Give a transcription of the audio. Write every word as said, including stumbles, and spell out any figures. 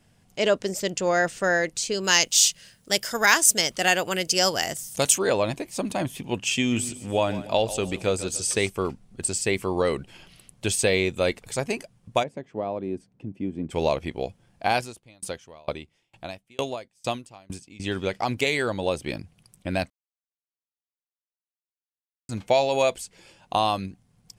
it opens the door for too much like harassment that I don't want to deal with. That's real. And I think sometimes people choose one also because it's a safer it's a safer road to say, like, because I think bisexuality is confusing to a lot of people, as is pansexuality. And I feel like sometimes it's easier to be like, I'm gay or I'm a lesbian. And that and follow-ups. Um,